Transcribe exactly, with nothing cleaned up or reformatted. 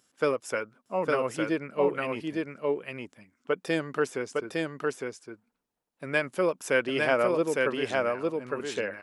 Philip said. Oh, Philip no, he said, didn't owe oh, no, anything. he didn't owe anything. But Tim persisted. But Tim persisted. And then Philip said he had a little provision. He had a little provision.